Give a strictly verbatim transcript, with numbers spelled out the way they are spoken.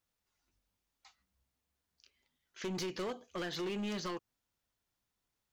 Fins i tot les línies del